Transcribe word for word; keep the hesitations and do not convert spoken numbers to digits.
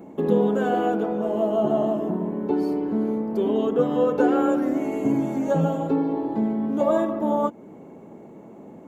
Toda Damas, todo daría, no importa.